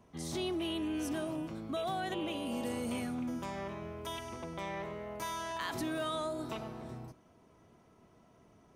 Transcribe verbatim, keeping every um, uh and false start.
She means no more than me to him. After all,